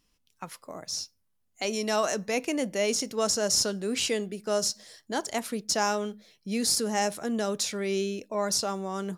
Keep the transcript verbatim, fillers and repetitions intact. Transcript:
Of course. And you know, uh, back in the days, it was a solution because not every town used to have a notary or someone